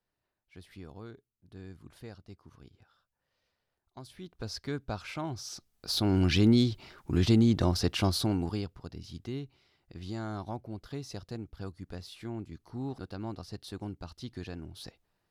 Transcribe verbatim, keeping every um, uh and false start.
Je suis heureux de vous le faire découvrir. Ensuite, parce que par chance, son génie, ou le génie dans cette chanson « Mourir pour des idées », vient rencontrer certaines préoccupations du cours, notamment dans cette seconde partie que j'annonçais.